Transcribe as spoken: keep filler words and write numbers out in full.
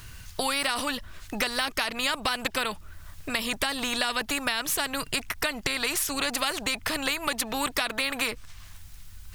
ਓਏ ਰਾਹੁਲ, ਗੱਲਾਂ ਕਰਨੀਆਂ ਬੰਦ ਕਰੋ, ਨਹੀਂ ਤਾਂ ਲੀਲਾਵਤੀ ਮੈਮ ਸਾਨੂੰ ਇੱਕ ਘੰਟੇ ਲਈ ਸੂਰਜ ਵੱਲ ਦੇਖਣ ਲਈ ਮਜਬੂਰ ਕਰ ਦੇਣਗੇ।